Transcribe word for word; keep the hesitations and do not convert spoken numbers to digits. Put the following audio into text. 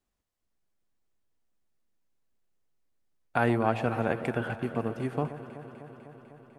ايوه، عشر حلقات كده خفيفة لطيفة.